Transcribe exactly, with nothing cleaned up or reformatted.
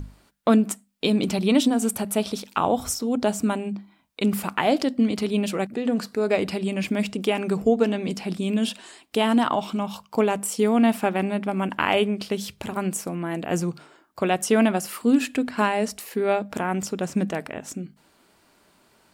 Und im Italienischen ist es tatsächlich auch so, dass man in veraltetem Italienisch oder Bildungsbürger-Italienisch, möchte gern gehobenem Italienisch gerne auch noch Colazione verwendet, wenn man eigentlich Pranzo meint. Also Colazione, was Frühstück heißt, für Pranzo das Mittagessen.